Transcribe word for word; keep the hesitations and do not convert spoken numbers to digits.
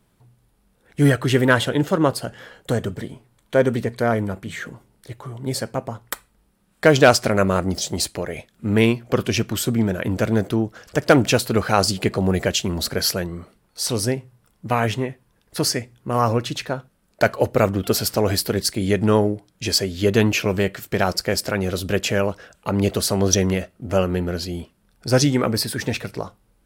Jo, jakože vynášel informace. To je dobrý. To je dobrý, tak to já jim napíšu. Děkuju. Měj se, papa. Každá strana má vnitřní spory. My, protože působíme na internetu, tak tam často dochází ke komunikačnímu zkreslení. Slzy? Vážně? Co si, malá holčička? Tak opravdu to se stalo historicky jednou, že se jeden člověk v pirátské straně rozbrečel a mě to samozřejmě velmi mrzí. Zařídím, aby si už neškrtla.